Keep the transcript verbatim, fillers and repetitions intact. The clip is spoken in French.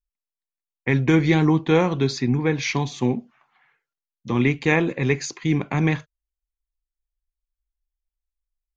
Elle devient l'auteure de ses nouvelles chansons, dans lesquelles elle exprime amertume.